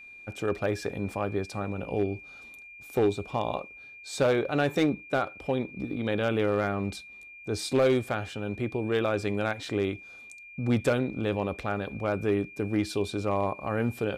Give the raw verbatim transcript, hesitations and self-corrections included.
to replace it in five years' time when it all falls apart. So, and I think that point that you made earlier around the slow fashion and people realizing that actually we don't live on a planet where the, the resources are, are infinite